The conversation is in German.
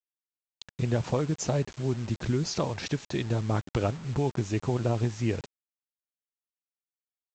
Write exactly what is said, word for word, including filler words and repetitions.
In der Folgezeit wurden die Klöster und Stifte in der Mark Brandenburg säkularisiert.